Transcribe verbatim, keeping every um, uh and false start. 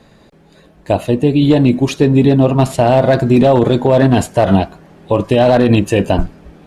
Kafetegian ikusten diren horma zaharrak dira aurrekoaren aztarnak, Ortegaren hitzetan.